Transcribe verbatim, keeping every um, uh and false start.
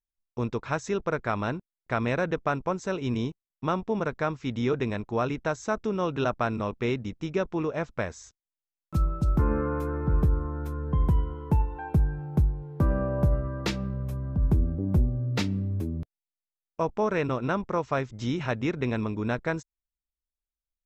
Untuk hasil perekaman, kamera depan ponsel ini mampu merekam video dengan kualitas seribu delapan puluh p di tiga puluh F P S. Oppo Reno enam Pro lima G hadir dengan menggunakan